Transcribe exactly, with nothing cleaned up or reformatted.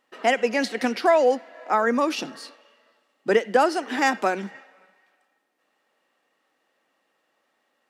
and it begins to control our emotions. But it doesn't happen